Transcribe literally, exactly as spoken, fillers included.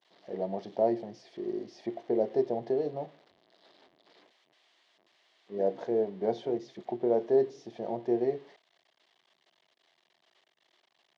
Et bah manger tarif, hein, il s'est fait, il s'est fait couper la tête et enterrer, non? Et après, bien sûr, il s'est fait couper la tête, il s'est fait enterrer.